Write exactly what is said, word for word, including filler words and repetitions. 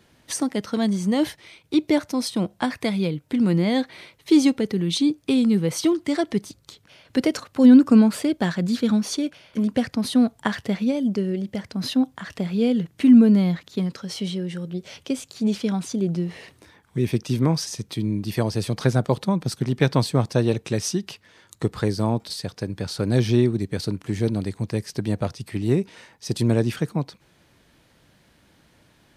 cent quatre-vingt-dix-neuf, hypertension artérielle pulmonaire, physiopathologie et innovation thérapeutique. Peut-être pourrions-nous commencer par différencier l'hypertension artérielle de l'hypertension artérielle pulmonaire, qui est notre sujet aujourd'hui. Qu'est-ce qui différencie les deux ? Oui, effectivement, c'est une différenciation très importante parce que l'hypertension artérielle classique, que présentent certaines personnes âgées ou des personnes plus jeunes dans des contextes bien particuliers, c'est une maladie fréquente.